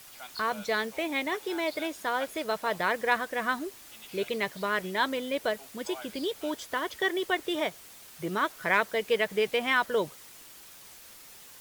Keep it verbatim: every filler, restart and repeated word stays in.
आप जानते हैं ना कि मैं इतने साल से वफादार ग्राहक रहा हूँ, लेकिन अखबार न मिलने पर मुझे कितनी पूछताछ करनी पड़ती है। दिमाग खराब करके रख देते हैं आप लोग।